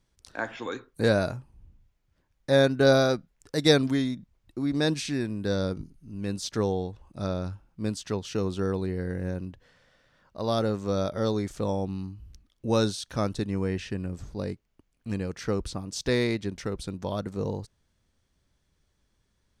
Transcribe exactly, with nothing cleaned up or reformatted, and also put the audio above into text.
actually. Yeah. And uh, again, we we mentioned uh, minstrel uh, minstrel shows earlier, and a lot of uh, early film was continuation of, like, you know, tropes on stage and tropes in vaudeville.